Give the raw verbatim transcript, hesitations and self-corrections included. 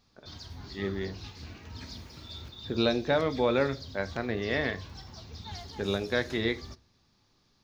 ये भी है। श्रीलंका में बॉलर ऐसा नहीं है। श्रीलंका की एक